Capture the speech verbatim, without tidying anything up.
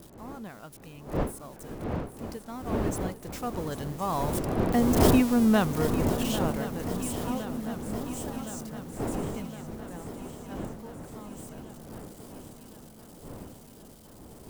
honor of being consulted. He did not always like the trouble it involved, and he remembered with a shudder that his